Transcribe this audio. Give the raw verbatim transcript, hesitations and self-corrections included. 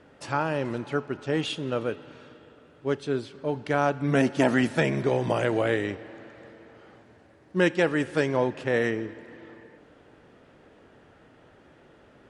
time interpretation of it, which is, oh God, make everything go my way. Make everything okay.